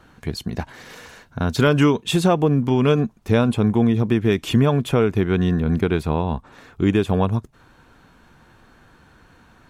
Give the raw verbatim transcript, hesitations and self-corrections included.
뵙겠습니다. 아, 지난주 시사본부는 대한전공의협의회 김영철 대변인 연결해서 의대 정원 확